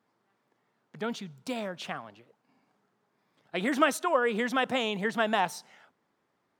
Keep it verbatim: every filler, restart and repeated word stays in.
But don't you dare challenge it. Like, here's my story, here's my pain, here's my mess,